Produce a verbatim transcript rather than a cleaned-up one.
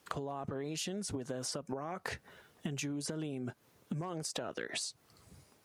collaborations with Aesop Rock and Jerusalem, amongst others.